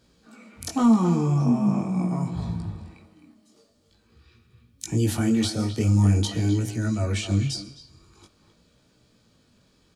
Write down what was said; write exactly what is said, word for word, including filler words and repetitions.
Oh. And you find yourself being more in tune with your emotions.